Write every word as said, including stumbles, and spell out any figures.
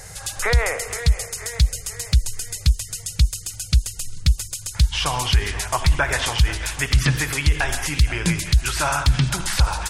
¿Qué? Changé, un prix bagage changé. Depuis sept février, Haïti libéré. Je ça, tout ça,